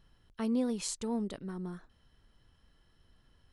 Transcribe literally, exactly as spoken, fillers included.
I nearly stormed at Mama.